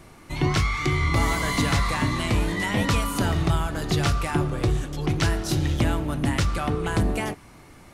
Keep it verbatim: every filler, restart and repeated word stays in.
멀어져가네 나에게서 멀어져가 왜 우리 마치 영원할 것만 같아